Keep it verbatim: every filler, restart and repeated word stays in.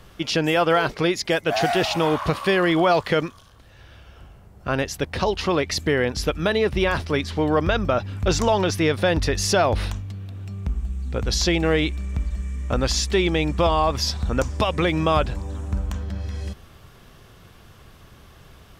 Each and the other athletes get the traditional Porphyry welcome. And it's the cultural experience that many of the athletes will remember as long as the event itself. But the scenery and the steaming baths and the bubbling mud